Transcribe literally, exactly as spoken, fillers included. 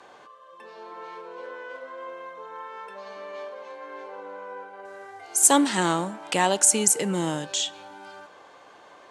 Somehow, galaxies emerge.